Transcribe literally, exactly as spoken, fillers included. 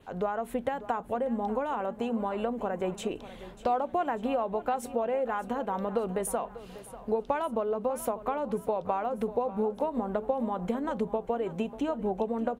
द्वार फिटा तापरे मंगल आलती मैलम करा जायछि। तड़प लगी अवकाश परे राधा दामोदर बेश गोपाल बल्लभ सकाळ धूप बाल धूप भोग मंडप मध्याह्न धूप पर द्वितीय भोग मंडप